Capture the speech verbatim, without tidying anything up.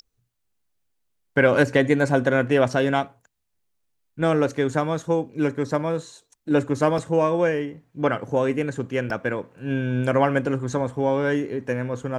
Pero es que hay tiendas alternativas. Hay una. No, los que usamos, Hu- los que usamos, los que usamos Huawei. Bueno, Huawei tiene su tienda, pero mm, normalmente los que usamos Huawei eh, tenemos una